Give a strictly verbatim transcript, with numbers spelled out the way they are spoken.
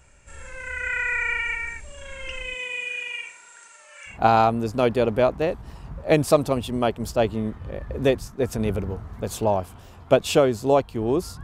Um, there's no doubt about that. And sometimes you make a mistake, and that's, that's inevitable, that's life. But shows like yours